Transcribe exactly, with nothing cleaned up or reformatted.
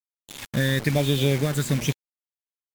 Tym bardziej, że władze są przy